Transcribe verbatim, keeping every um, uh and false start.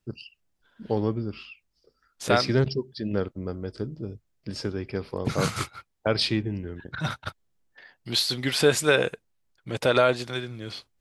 Olabilir. Sen Eskiden çok dinlerdim ben metali de. Lisedeyken falan artık her şeyi dinliyorum yani. Müslüm Gürses'le metal haricinde dinliyorsun.